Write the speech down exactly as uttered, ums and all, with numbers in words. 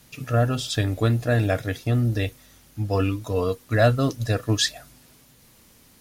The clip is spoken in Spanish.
raros se encuentra en la región de Volgogrado de Rusia.